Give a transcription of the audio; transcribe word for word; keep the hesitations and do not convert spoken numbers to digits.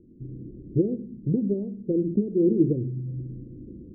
ve bu bağ kendisine doğru uzanır.